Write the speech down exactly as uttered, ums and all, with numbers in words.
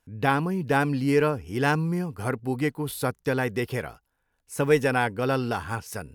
डामैडाम लिएर हिलाम्य घर पुगेको सत्यलाई देखेर सबैजना गलल्ल हाँस्छन्।